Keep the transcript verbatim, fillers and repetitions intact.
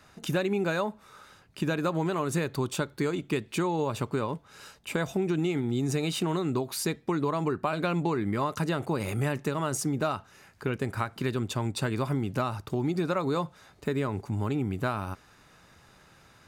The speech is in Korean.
기다림인가요? 기다리다 보면 어느새 도착되어 있겠죠 하셨고요. 최홍주님, 인생의 신호는 녹색불, 노란불, 빨간불 명확하지 않고 애매할 때가 많습니다. 그럴 땐 갓길에 좀 정차하기도 합니다. 도움이 되더라고요. 테디 형 굿모닝입니다.